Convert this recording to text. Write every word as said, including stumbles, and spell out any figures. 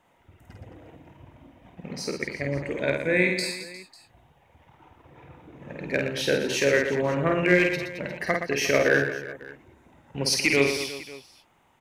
نصل the camera to f eight. I'm gonna set the shutter to one hundred. I cut the shutter. Mosquitoes